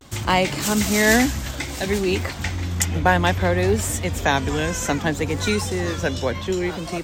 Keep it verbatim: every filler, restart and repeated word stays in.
I come here every week, buy my produce. It's fabulous. Sometimes I get juices. I've bought jewelry from people.